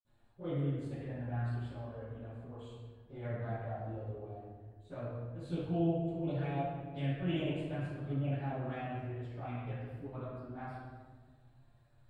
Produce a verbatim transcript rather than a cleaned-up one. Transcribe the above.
Or you could even stick it in the master cylinder and, you know, force the air back out the other way. So this is a cool tool to have, and pretty inexpensive, a good one to have around if you're just trying to get the fluid up to the master